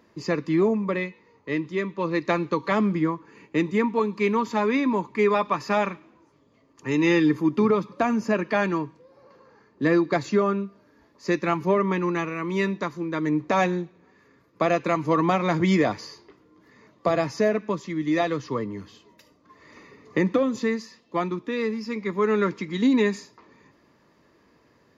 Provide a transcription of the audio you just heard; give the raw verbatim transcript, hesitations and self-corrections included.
incertidumbre, en tiempos de tanto cambio, en tiempos en que no sabemos qué va a pasar en el futuro tan cercano. La educación se transforma en una herramienta fundamental para transformar las vidas, para hacer posibilidad los sueños. Entonces, cuando ustedes dicen que fueron los chiquilines,